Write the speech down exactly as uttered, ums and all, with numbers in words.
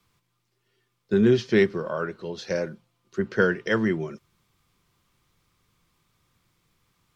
The newspaper articles had prepared everyone.